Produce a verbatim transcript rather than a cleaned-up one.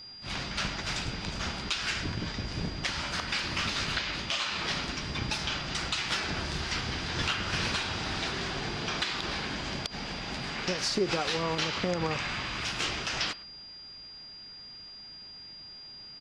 Can't see it that well in the camera.